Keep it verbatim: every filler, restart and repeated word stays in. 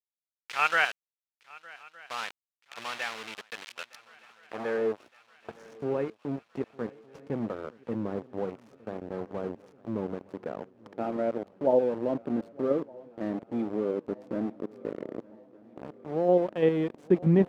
Conrad. Conrad. Conrad. Fine. Come on down. We need to finish this. And there is a slightly different timbre in my voice than there was moments ago. Conrad will swallow a lump in his throat, and he will descend the stairs. Roll a significant